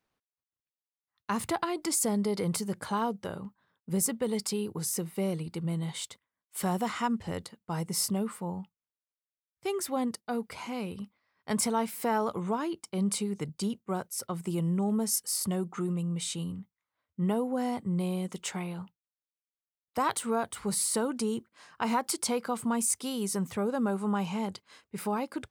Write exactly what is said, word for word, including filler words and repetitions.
After I'd descended into the cloud, though, visibility was severely diminished, further hampered by the snowfall. Things went okay until I fell right into the deep ruts of the enormous snow grooming machine, nowhere near the trail. That rut was so deep I had to take off my skis and throw them over my head before I could